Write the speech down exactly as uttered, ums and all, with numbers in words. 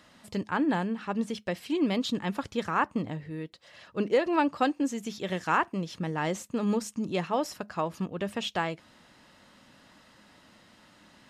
Auf den anderen haben sich bei vielen Menschen einfach die Raten erhöht. Und irgendwann konnten sie sich ihre Raten nicht mehr leisten und mussten ihr Haus verkaufen oder versteigern.